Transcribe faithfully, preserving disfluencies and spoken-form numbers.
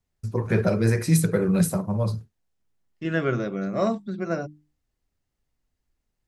porque tal vez existe, pero no es tan famoso. Sí, no es verdad, es verdad. No, es verdad.